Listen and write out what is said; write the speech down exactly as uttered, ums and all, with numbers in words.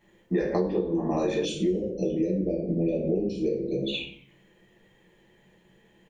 i a causa d'una mala gestió el bienni va acumular molts deutes.